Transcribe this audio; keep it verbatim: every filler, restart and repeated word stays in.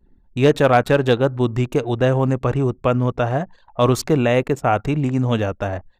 यह चराचर जगत बुद्धि के उदय होने पर ही उत्पन्न होता है और उसके लय के साथ ही लीन हो जाता है।